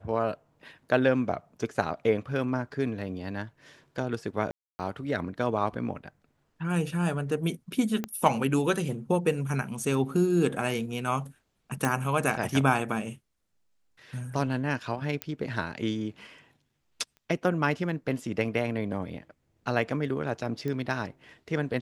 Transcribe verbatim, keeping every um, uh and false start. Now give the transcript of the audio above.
เพราะว่าก็เริ่มแบบศึกษาเองเพิ่มมากขึ้นอะไรอย่างเงี้ยนะก็รู้สึกว่าว้าวทุกอย่างมันก็ว้าวไปหมดอ่ะใช่ใช่มันจะมีพี่จะส่องไปดูก็จะเห็นพวกเป็นผนังเซลล์พืชอะไรอย่างเงี้ยเนาะอาจารย์เขาก็จะอใช่ครับธิบายไปตอนนั้นน่ะเขาให้พี่ไปหาไอ้ไอ้ต้นไม้ที่มันเป็นสีแดงๆหน่อยๆอ่ะอะไรก็ไม่รู้เราจำชื่อไม่ได้ที่มันเป็น